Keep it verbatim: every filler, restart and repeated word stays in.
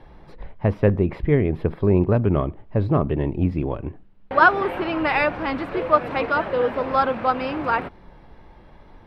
has said the experience of fleeing Lebanon has not been an easy one. While we were sitting in the airplane just before takeoff, there was a lot of bombing, like